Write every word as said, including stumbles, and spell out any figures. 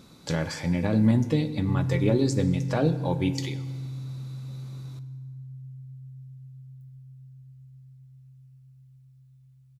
Traer generalmente en materiales de metal o vitrio.